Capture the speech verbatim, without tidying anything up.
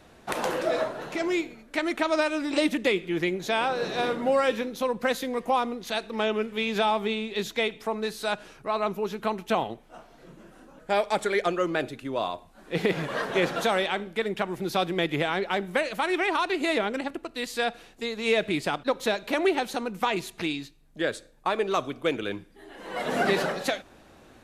Can we, can we cover that at a later date, do you think, sir? Uh, more urgent sort of pressing requirements at the moment vis-à-vis escape from this uh, rather unfortunate contretemps. How utterly unromantic you are. Yes, sorry, I'm getting trouble from the Sergeant Major here. I, I'm very, finding it very hard to hear you. I'm going to have to put this, uh, the, the earpiece up. Look, sir, can we have some advice, please? Yes, I'm in love with Gwendolen. Yes, so...